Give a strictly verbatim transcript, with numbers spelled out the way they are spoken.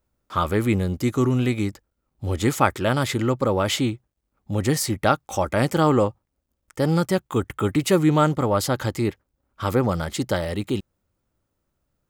हांवें विनंती करून लेगीत म्हजे फाटल्यान आशिल्लो प्रवाशी म्हज्या सीटाक खोंटायत रावलो तेन्ना त्या कटकटीच्या विमान प्रवासाखातीर हांवें मनाची तयारी केली.